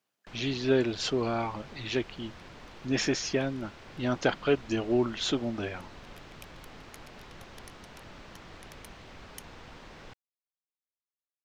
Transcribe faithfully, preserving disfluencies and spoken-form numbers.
Gisèle Soard et Jackie Nessessian y interprètent des rôles secondaires.